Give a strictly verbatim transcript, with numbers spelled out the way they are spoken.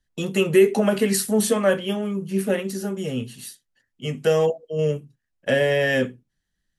entender como é que eles funcionariam em diferentes ambientes. Então, um, é,